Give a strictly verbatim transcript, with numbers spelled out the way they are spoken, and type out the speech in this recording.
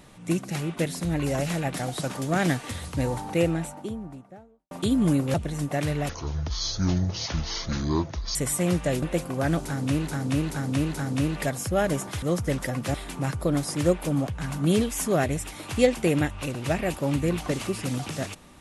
artistas y personalidades a la causa cubana, nuevos temas, invitados y muy bueno a presentarles la canción sesenta y uno cubano Amil, Amil, Amil, Amilcar Suárez, dos del cantante más conocido como Amil Suárez, y el tema El Barracón del percusionista